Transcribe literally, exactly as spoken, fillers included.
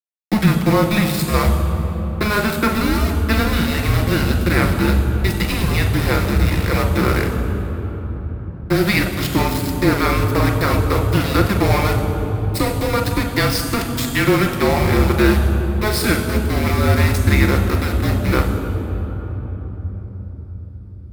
För att lyssna. Men när det ska bli eller nyligen har blivit förälder finns det inget du hellre vill än att göra det. Det vet förstås även fabrikanten av bilar till barnet som kommer att skicka en störtskur och reklam över dig när sökfunktionen är registrerad över Google.